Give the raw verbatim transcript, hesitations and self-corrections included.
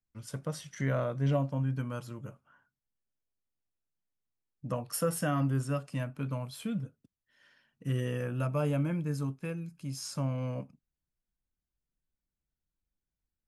Je ne sais pas si tu as déjà entendu de Merzouga. Donc ça, c'est un désert qui est un peu dans le sud. Et là-bas, il y a même des hôtels qui sont...